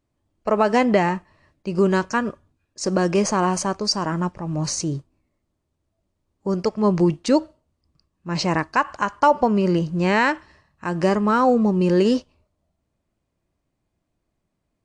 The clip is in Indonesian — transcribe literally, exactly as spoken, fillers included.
Propaganda digunakan sebagai salah satu sarana promosi untuk membujuk masyarakat atau pemilihnya agar mau memilih